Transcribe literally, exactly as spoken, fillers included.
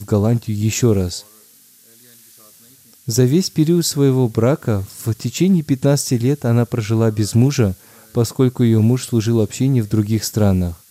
в Голландию еще раз. За весь период своего брака, в течение пятнадцати лет, она прожила без мужа, поскольку ее муж служил общине в других странах.